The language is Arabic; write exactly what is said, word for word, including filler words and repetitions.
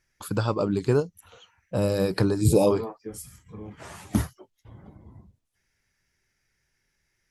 في دهب قبل كده. آه كان لذيذ قوي.